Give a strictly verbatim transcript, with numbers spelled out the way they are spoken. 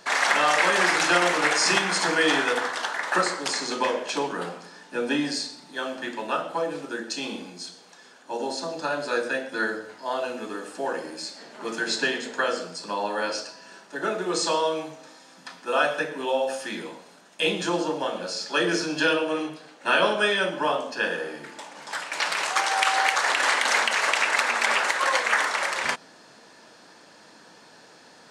Now, ladies and gentlemen, it seems to me that Christmas is about children, and these young people, not quite into their teens, although sometimes I think they're on into their forties with their stage presence and all the rest. They're going to do a song that I think we'll all feel. Angels Among Us. Ladies and gentlemen, Naomi and Bronte.